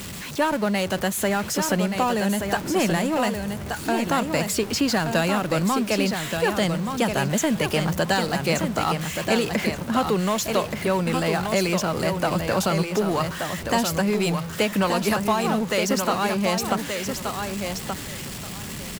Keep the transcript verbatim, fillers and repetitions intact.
jargoneita tässä jaksossa jargoneita niin paljon, että meillä ei ole meillä tarpeeksi ole sisältöä jargon mankelin, joten jätämme sen tekemättä tällä kertaa. Eli hatun nosto Jounille ja Elisalle, että olette osannut puhua tästä hyvin teknologiapainotteisesta aiheesta.